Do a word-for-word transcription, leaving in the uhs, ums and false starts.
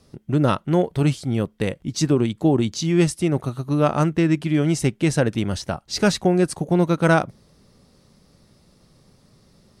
ルナの取引によっていちドルイコールいちユーエスディー の価格が安定できるように設計されていました。しかし今月ここのかから